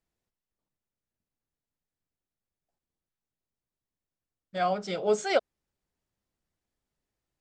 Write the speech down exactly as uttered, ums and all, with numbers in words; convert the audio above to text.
了解，我是有